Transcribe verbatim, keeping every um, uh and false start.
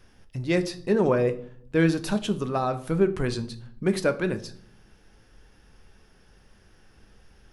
And yet, in a way, there is a touch of the live, vivid present mixed up in it.